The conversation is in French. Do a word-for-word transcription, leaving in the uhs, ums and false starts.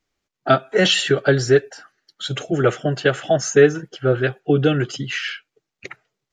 À Esch-sur-Alzette se trouve la frontière française qui va vers Audun-le-Tiche.